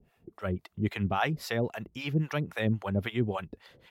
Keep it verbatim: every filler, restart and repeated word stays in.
Right, you can buy, sell, and even drink them whenever you want.